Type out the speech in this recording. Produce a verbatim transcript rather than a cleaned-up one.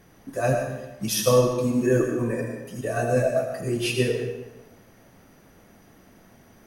i sol tindre una tirada a créixer.